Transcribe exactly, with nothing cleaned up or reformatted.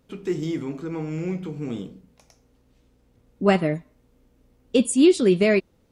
Muito terrível, um clima muito ruim. Weather. It's usually very